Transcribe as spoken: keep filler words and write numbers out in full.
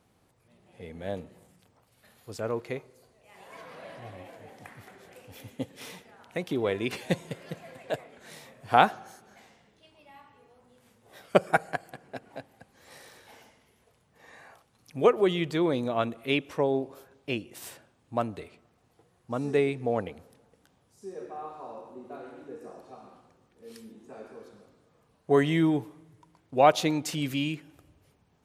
Amen. Was that okay? Yeah. Thank you, Weili. Huh? Keep it up. What were you doing on April eighth, Monday? Monday morning. Were you watching T V